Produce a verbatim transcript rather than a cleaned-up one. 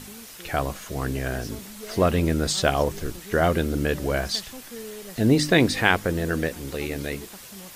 California and flooding in the south or drought in the Midwest. And these things happen intermittently, and they